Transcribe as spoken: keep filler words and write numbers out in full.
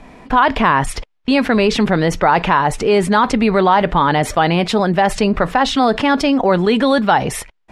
Podcast. The information from this broadcast is not to be relied upon as financial, investing, professional, accounting, or legal advice.